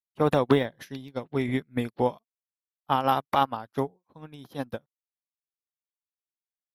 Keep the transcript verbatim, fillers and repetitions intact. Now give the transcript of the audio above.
肖特维尔是一个位于美国阿拉巴马州亨利县的